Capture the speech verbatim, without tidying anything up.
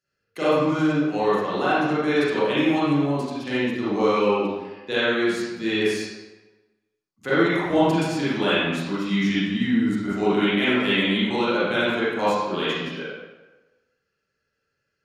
government or a philanthropist or anyone who wants to change the world, there is this very quantitative lens which you should use before doing anything, and you call it a benefit-cost relationship.